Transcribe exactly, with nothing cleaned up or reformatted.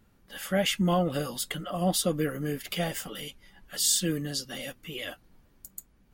The fresh molehills can also be removed carefully as soon as they appear.